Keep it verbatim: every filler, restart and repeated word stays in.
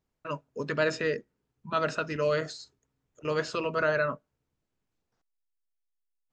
¿no? ¿O te parece más versátil o es, lo ves solo para verano?